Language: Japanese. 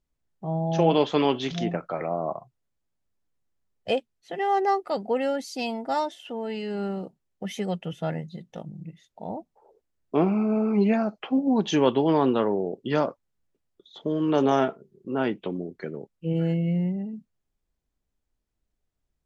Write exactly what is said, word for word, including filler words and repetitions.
あちょうどその時期だあ。から、え、それはなんかご両親がそういうお仕事されてたんですか？うーん、いや、当時はどうなんだろう。いや、そんなな、ないと思うけど。ええ。